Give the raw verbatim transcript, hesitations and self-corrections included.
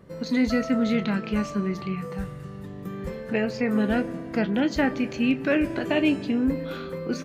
उसने जैसे मुझे डाकिया समझ लिया था। मैं उसे मना करना चाहती थी पर पता नहीं क्यों